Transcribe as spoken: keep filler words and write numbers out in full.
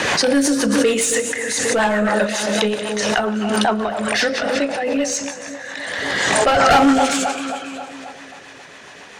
So this is the basic flower of fate, um, um, like drip, I think, I guess. But, um,